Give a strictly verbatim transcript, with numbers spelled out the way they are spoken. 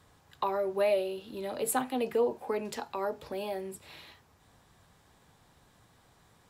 our way, you know, it's not going to go according to our plans.